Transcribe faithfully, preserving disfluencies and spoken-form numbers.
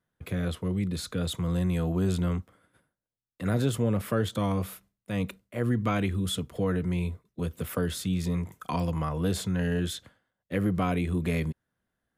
podcast where we discuss millennial wisdom. And I just want to first off thank everybody who supported me with the first season, all of my listeners, everybody who gave me